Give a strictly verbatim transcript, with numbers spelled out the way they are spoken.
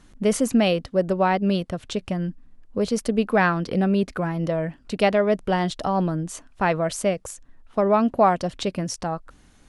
This is made with the white meat of chicken, which is to be ground in a meat grinder, together with blanched almonds, five or six, for one quart of chicken stock.